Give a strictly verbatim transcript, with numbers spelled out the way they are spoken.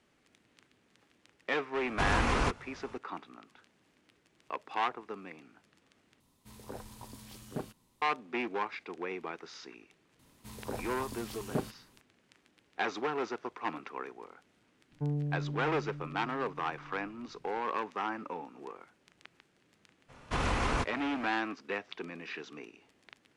Every man is a piece of the continent, a part of the main. God be washed away by the sea. Europe is the less, as well as if a promontory were, as well as if a manor of thy friends or of thine own were. Any man's death diminishes me,